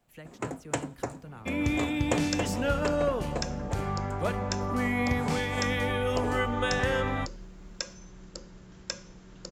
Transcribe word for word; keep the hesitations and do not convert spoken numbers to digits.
Fleckstation im Kanton Aargau. Please know what we will remember.